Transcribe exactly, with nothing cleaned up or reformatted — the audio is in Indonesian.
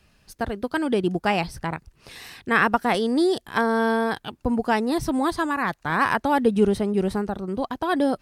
itu kan udah dibuka ya sekarang. Nah, apakah ini uh, pembukanya semua sama rata atau ada jurusan-jurusan tertentu atau ada